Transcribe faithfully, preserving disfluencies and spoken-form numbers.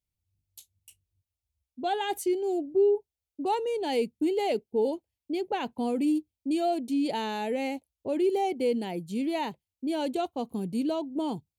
Bọ́lá Tinúbú, gómìnà ìpínlẹ̀ Èkó nígbà kan rí ni ó di ààrẹ orílẹ̀-èdè Nàìjíríà ní ọjọ́ kọkàndínlọ́gbọ̀n